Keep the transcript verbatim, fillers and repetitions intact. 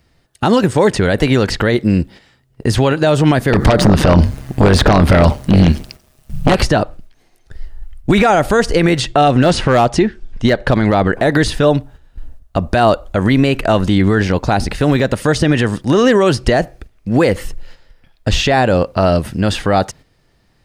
I'm looking forward to it. I think he looks great, and is what that was one of my favorite parts of the film was Colin Farrell. Mm-hmm. Next up, we got our first image of Nosferatu, the upcoming Robert Eggers film about a remake of the original classic film. We got the first image of Lily Rose Depp with a shadow of Nosferatu.